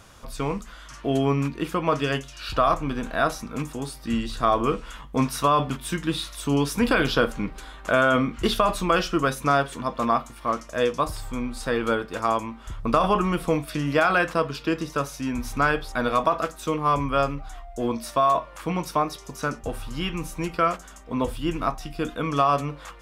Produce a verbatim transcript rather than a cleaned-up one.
Und ich würde mal direkt starten mit den ersten Infos, die ich habe, und zwar bezüglich zu Sneaker-Geschäften. Ähm, ich war zum Beispiel bei Snipes und habe danach gefragt, ey, was für ein Sale werdet ihr haben? Und da wurde mir vom Filialleiter bestätigt, dass sie in Snipes eine Rabattaktion haben werden, und zwar fünfundzwanzig Prozent auf jeden Sneaker und auf jeden Artikel im Laden.